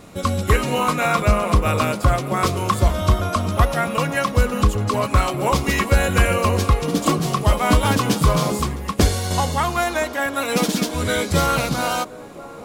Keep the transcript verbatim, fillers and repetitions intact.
Ọkwa nwere ka ị na-ayọ Chukwu na-eje na